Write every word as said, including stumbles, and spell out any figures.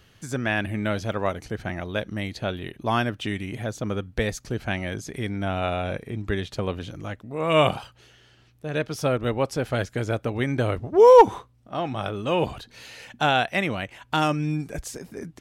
This is a man who knows how to write a cliffhanger, let me tell you. Line of Duty has some of the best cliffhangers in uh, in British television. Like, whoa, that episode where What's-Her-Face goes out the window. Woo! Oh, my Lord. Uh, anyway, um, that's,